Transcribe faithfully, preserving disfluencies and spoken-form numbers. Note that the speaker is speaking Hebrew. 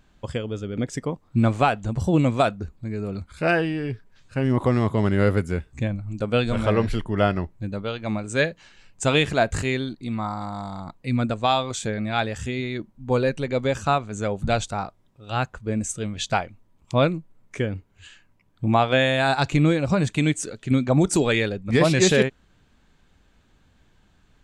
הכי הרבה זה במקסיקו. נווד, הבחור נווד, בגדול. חי, חי ממקום למקום, אני אוהב את זה. כן, נדבר גם... החלום של כולנו. נדבר גם על זה. צריך להתחיל עם, ה... עם הדבר שנראה לי הכי בולט לגביך, וזה העובדה שאתה רק בן עשרים ושתיים, נכון? כן. כלומר, הכינוי, נכון? יש כינוי, כינוי גם הוא צור הילד, נכון? יש... יש... יש...